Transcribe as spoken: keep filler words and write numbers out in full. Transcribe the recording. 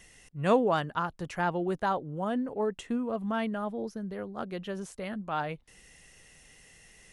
No one ought to travel without one or two of my novels in their luggage as a standby.